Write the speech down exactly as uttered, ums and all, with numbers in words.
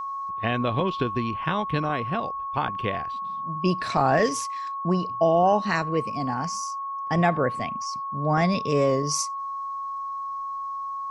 and the host of the How Can I Help podcast. Because we all have within us a number of things. One is